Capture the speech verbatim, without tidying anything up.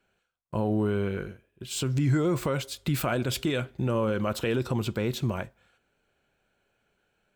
Og øh, så vi hører jo først de fejl, der sker, når materialet kommer tilbage til mig.